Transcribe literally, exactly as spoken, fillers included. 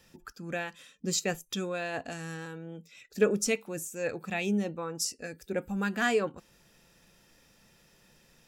które doświadczyły, um, które uciekły z Ukrainy, bądź które pomagają